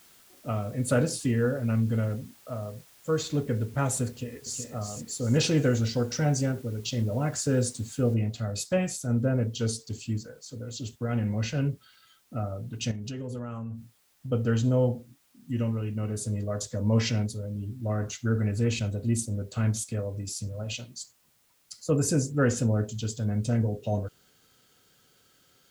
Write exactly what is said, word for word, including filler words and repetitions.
uh, inside a sphere, and I'm going to uh, first look at the passive case. Um, so initially there's a short transient with a chain relaxes to fill the entire space, and then it just diffuses. So there's just Brownian motion. Uh, the chain jiggles around, but there's no, you don't really notice any large scale motions or any large reorganizations, at least in the time scale of these simulations. So this is very similar to just an entangled polymer.